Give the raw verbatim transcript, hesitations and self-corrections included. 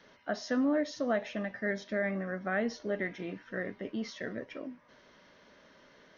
A similar selection occurs during the Revised Liturgy for the Easter Vigil.